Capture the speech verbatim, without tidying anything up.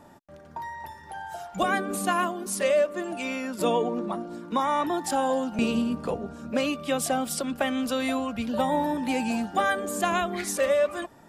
Once I was seven years old, my mama told me, go make yourself some friends or you'll be lonely. Once I was seven